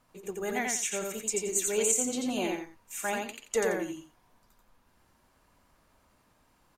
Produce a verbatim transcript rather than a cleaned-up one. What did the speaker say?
the winner's trophy to his race engineer, Frank Derby.